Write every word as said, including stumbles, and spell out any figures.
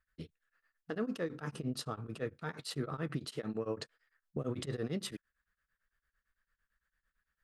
And then we go back in time. We go back to I B T M World, where we did an interview